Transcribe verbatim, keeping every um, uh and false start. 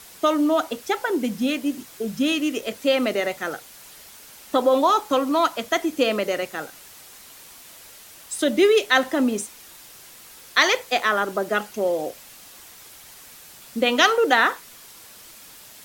tolno e capanɗe jeeɗiɗi e jeeɗiɗi e temedere kala toɓo ngo tolno e tati temedere kala so diwi alkamis alet e alarba gartowo nde ganduɗa